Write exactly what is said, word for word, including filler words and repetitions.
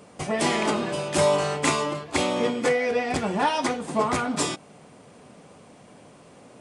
in bed and having fun.